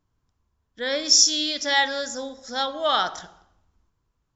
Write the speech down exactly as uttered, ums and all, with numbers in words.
Receive the water.